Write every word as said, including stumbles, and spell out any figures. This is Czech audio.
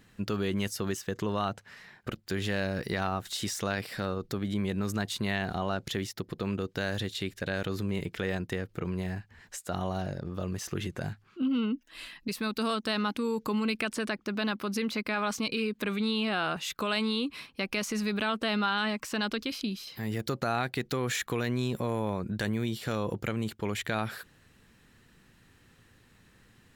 tobě něco vysvětlovat, protože já v číslech to vidím jednoznačně, ale převíst to potom do té řeči, které rozumí i klient, je pro mě stále velmi složité. Mm-hmm. Když jsme u toho tématu komunikace, tak tebe na podzim čeká vlastně i první školení. Jaké jsi vybral téma, jak se na to těšíš? Je to tak, je to školení o daňových opravných položkách.